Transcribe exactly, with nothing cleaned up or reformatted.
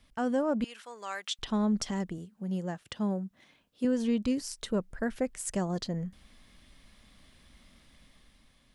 Although a beautiful large Tom Tabby when he left home, he was reduced to a perfect skeleton.